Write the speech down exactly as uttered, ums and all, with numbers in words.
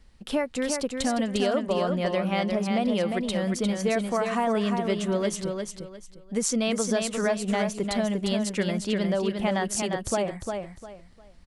The characteristic tone of the oboe, on the other hand, has many overtones and is therefore highly individualistic. This enables us to recognize the tone of the instrument even though we cannot see the player.